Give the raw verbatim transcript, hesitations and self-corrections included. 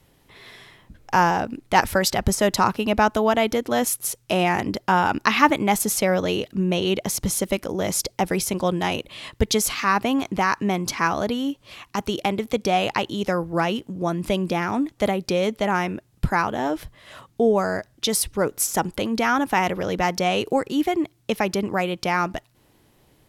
um, that first episode talking about the What I Did lists. And um, I haven't necessarily made a specific list every single night, but just having that mentality at the end of the day, I either write one thing down that I did that I'm proud of, or just wrote something down if I had a really bad day, or even if I didn't write it down, but